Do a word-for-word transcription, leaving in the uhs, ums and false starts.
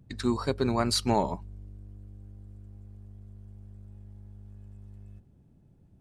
It will happen once more.